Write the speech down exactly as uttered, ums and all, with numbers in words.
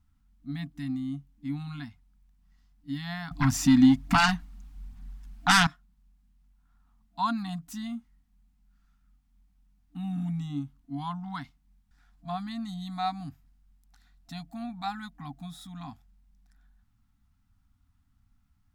meteni iumle ye osilika a oneti muni wolwe mamini imamu tekun balwe klokun sulo